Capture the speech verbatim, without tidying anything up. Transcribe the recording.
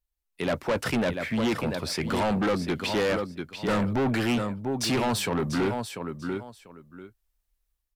et la poitrine appuyée contre ces grands blocs de pierre d'un beau gris tirant sur le bleu,